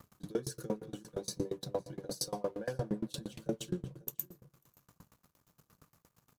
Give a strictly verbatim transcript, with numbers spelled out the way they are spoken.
Os dois campos de conhecimento na aplicação é meramente indicativo.